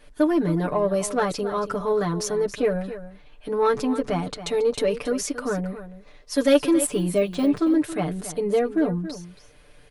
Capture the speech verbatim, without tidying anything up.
The women are always lighting alcohol lamps on the bureau and wanting the bed turned into a cozy corner so they can see their gentlemen friends in their rooms.